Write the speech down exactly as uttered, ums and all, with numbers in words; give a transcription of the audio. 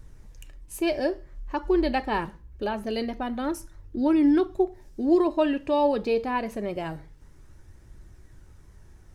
C E hakkunde Dakar place de l'Indépendance woni nokku wuro hollitowo jeytare Sénégal